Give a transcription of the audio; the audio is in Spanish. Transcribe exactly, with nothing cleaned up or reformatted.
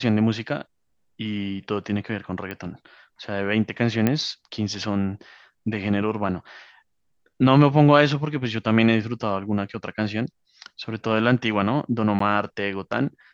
de música y todo tiene que ver con reggaetón. O sea, de veinte canciones, quince son de género urbano. No me opongo a eso porque pues yo también he disfrutado alguna que otra canción, sobre todo de la antigua, ¿no? Don Omar, Tego, Tan.